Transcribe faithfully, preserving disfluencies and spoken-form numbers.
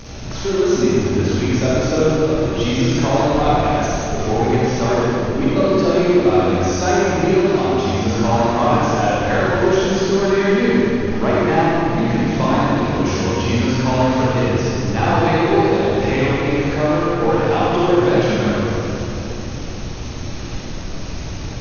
Thanks for listening to this week's episode of the Jesus Calling Podcast. Before we get started, we'd love to tell you about an exciting deal on Jesus Calling products at a Paracle Christian store near you. Right now, you can find the devotional Jesus Calling for Kids, now available at a tail cave cover or an outdoor adventure cover.